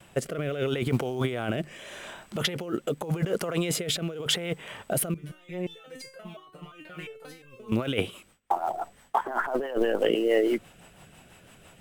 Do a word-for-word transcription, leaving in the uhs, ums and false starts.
ചലച്ചിത്രമേളകളിലേക്കും പോവുകയാണ്. പക്ഷേ ഇപ്പോൾ കോവിഡ് തുടങ്ങിയ ശേഷം ഒരുപക്ഷെ സംവിധായകനില്ലാതെ ചിത്രം മാത്രമായിട്ടാണ് യാത്ര ചെയ്യുന്നത് തോന്നുന്നു അല്ലേ? അതെ അതെ അതെ